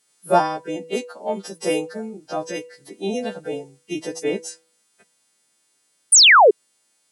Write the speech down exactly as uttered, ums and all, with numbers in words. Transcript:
Wa bin ik om te tinken dat ik de ienige bin dy't it wit?